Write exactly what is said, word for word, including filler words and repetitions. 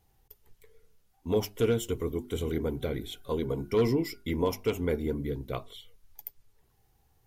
Mostres de productes alimentaris, alimentosos i mostres mediambientals.